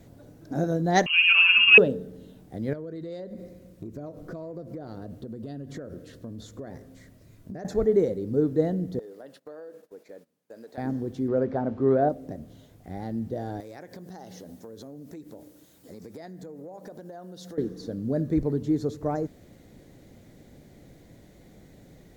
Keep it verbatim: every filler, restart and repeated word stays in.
Other than that, doing. And you know what he did? He felt called of God to begin a church from scratch. And that's what he did. He moved into Lynchburg, which had been the town which he really kind of grew up, and, and uh, he had a compassion for his own people. And he began to walk up and down the streets and win people to Jesus Christ.